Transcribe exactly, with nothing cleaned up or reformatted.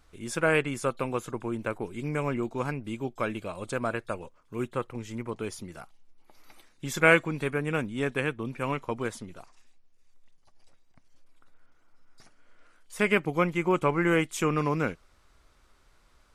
이스라엘이 있었던 것으로 보인다고 익명을 요구한 미국 관리가 어제 말했다고 로이터 통신이 보도했습니다. 이스라엘 군 대변인은 이에 대해 논평을 거부했습니다. 세계보건기구 더블유에이치오는 오늘